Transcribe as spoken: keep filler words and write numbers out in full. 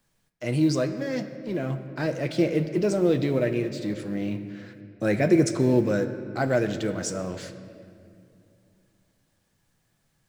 And he was like, "Meh, you know, I I can't it it doesn't really do what I need it to do for me. Like, I think it's cool, but I'd rather just do it myself."